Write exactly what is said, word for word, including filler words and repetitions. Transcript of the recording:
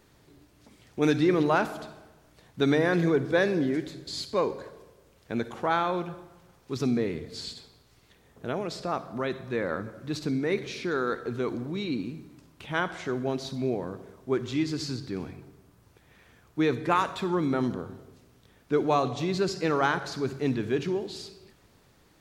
When the demon left, the man who had been mute spoke, and the crowd was amazed. And I want to stop right there just to make sure that we capture once more what Jesus is doing. We have got to remember that while Jesus interacts with individuals,